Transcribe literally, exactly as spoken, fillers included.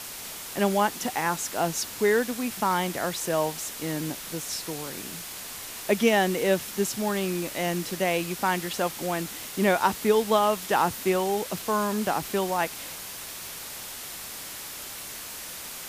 And I want to ask us, where do we find ourselves in the story? Again, if this morning and today you find yourself going, you know, I feel loved, I feel affirmed, I feel like